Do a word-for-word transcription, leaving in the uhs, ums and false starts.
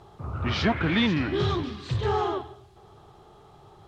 Jacqueline! Non, stop!